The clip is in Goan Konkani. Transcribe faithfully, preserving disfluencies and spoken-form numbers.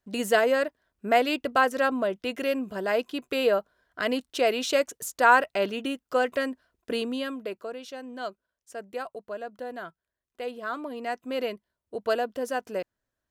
डिझायर, मेलिट बाजरा मल्टीग्रेन भलायकी पेय आनी CherishX star LED curtain premium decoration नग सद्या उपलब्ध ना, ते ह्या मह्यन्यांत मेरेन उपलब्ध जातले.